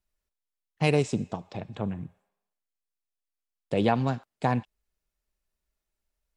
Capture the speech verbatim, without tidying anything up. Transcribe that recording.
ให้ได้สิ่งตอบแทนเท่านั้นแต่ย้ำว่าการ